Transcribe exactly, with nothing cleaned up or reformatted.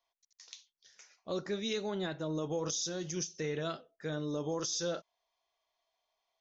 El que havia guanyat en la borsa just era que en la borsa